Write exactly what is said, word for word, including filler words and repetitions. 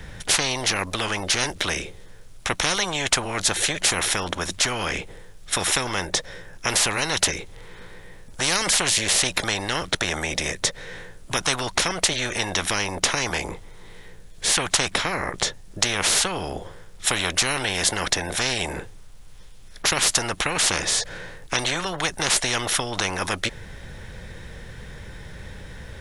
Change are blowing gently, propelling you towards a future filled with joy, fulfillment, and serenity. The answers you seek may not be immediate, but they will come to you in divine timing. So take heart, dear soul, for your journey is not in vain. Trust in the process, and you will witness the unfolding of a beautiful